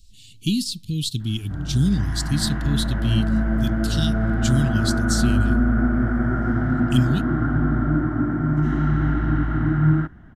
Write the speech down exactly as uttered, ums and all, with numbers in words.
He's supposed to be a journalist. He's supposed to be the top journalist at C N N. And what